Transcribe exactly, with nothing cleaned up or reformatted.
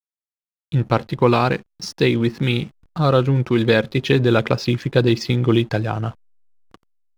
In particolare, "Stay with Me" ha raggiunto il vertice della classifica dei singoli italiana.